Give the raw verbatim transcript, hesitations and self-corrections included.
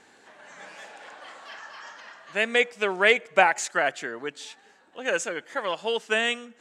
They make the rake back scratcher, which, look at this, I could cover the whole thing.